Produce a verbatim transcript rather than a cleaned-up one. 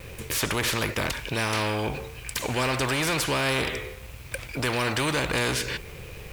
situation like that. Now, one of the reasons why they want to do that is